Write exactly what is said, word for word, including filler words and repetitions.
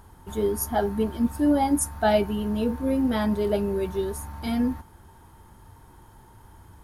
languages have been influenced by the neighboring Mande languages in